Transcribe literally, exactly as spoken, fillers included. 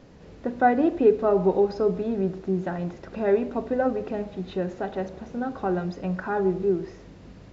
the Friday paper will also be redesigned to carry popular weekend features such as personal columns and car reviews